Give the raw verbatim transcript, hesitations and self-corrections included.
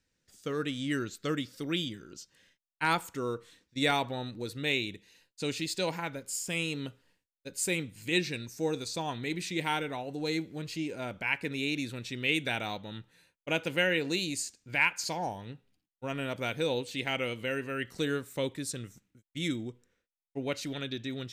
thirty years, thirty-three years after the album was made. So she still had that same that same vision for the song. Maybe she had it all the way when she uh, back in the eighties when she made that album, but at the very least, that song, Running Up That Hill, she had a very, very clear focus and view for what she wanted to do when she